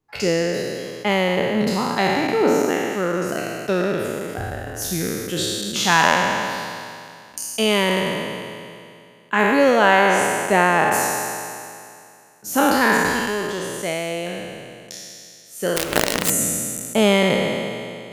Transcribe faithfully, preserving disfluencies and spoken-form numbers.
good. And I think it was like for like thirty minutes. We were just chatting. And I realized that sometimes people just say silly things. And